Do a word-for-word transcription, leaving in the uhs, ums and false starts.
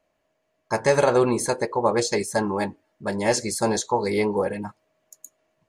Katedradun izateko babesa izan nuen, baina ez gizonezko gehiengoarena.